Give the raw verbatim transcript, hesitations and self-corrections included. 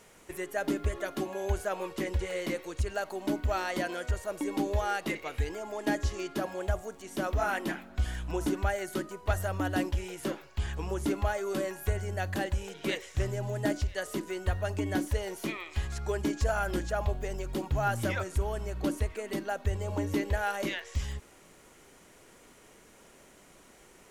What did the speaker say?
Zitapepeta kumuuza mumtendere kuchila kumupaya nochosa mzimu wake pavene munachita munavutisa wana muzimaye zotipasa malangizo muzimayi wenzeli na kalidwe vene munachita sivenda pange na sensi chikondi chanu chamupeni kumpasa mwezone kosekelela pene mwenze naye